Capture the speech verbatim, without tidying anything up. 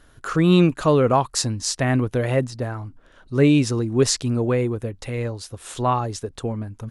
Cream-colored oxen stand with their heads down, lazily whisking away with their tails the flies that torment them.